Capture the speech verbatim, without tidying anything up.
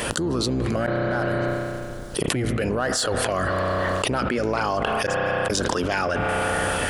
Dualism of mind and matter, if we've been right so far, cannot be allowed as physically valid.